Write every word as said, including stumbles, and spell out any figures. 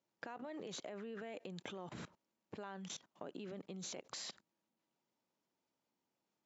Carbon is everywhere in cloth, plants, or even insects.